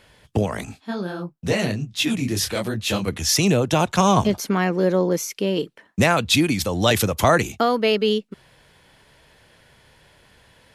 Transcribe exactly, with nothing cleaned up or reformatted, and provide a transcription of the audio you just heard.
Boring. Hello. Then Judy discovered Chumba Casino dot com. It's my little escape. Now Judy's the life of the party. Oh, baby.